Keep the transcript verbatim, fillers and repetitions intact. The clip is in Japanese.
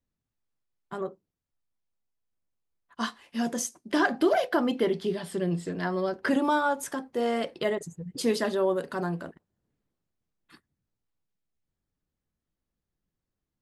あの、あ、いや、私、だ、どれか見てる気がするんですよね。あの、車使ってやるやつですよね。駐車場かなんかで。